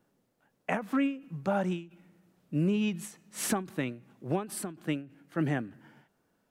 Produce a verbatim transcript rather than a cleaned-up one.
Everybody needs something, wants something from him.